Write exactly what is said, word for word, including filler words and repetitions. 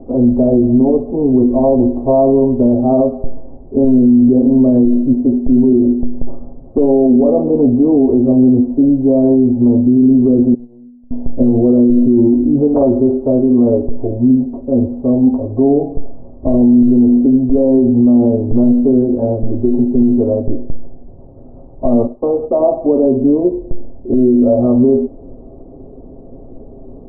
and diagnosed me with all the problems I have in getting my three sixty wave. So what I'm going to do is I'm going to show you guys my daily regimen and what I do. Even though I just started like a week and some ago, I'm going to show you guys my method and the different things that I do. Uh, first off, what I do is I have this